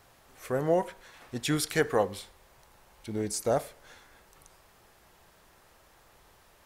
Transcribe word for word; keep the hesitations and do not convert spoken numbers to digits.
framework. It uses kprobs to do its stuff.